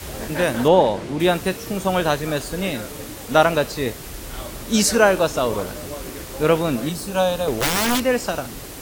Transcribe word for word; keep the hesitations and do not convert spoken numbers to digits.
근데 너 우리한테 충성을 다짐했으니 나랑 같이 이스라엘과 싸우러 가자. 여러분, 이스라엘의 왕이 될 사람,